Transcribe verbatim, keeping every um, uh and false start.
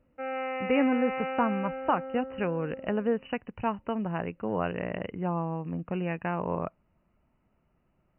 Det är nog lite samma sak, jag tror. Eller vi försökte prata om det här igår, jag och min kollega. Och